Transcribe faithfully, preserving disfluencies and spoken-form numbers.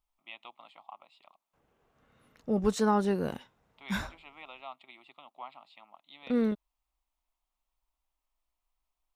别人都不能选滑板鞋了。我不知道这个。对，就是为了让这个游戏更有观赏性嘛，因为。嗯。